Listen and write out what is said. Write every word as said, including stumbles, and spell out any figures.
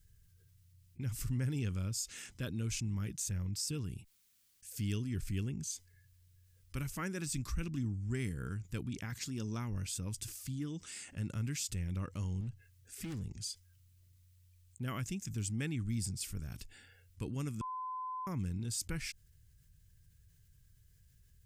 Now, for many of us, that notion might sound silly. Feel your feelings? But I find that it's incredibly rare that we actually allow ourselves to feel and understand our own feelings. Now, I think that there's many reasons for that, but one of the common, especially